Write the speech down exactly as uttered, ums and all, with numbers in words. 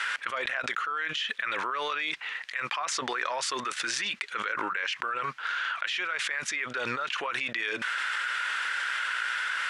If I'd had the courage and the virility, and possibly also the physique of Edward Ashburnham, I should, I fancy, have done much what he did.